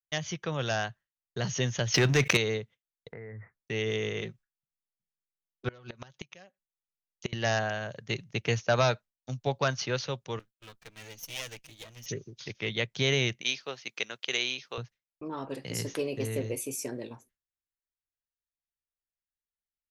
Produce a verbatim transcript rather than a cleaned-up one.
así como la, la sensación de que este, problemática de la de, de que estaba un poco ansioso por lo que me decía de que ya nece- de que ya quiere hijos y que no quiere hijos. No, pero es que eso tiene que ser Este, decisión de los